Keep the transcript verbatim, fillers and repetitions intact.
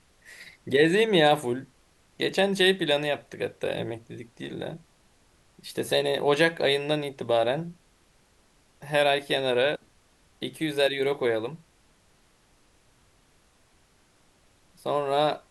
Gezeyim ya full. Geçen şey planı yaptık hatta emeklilik değil de. İşte seni Ocak ayından itibaren her ay kenara iki yüzer euro koyalım. Sonra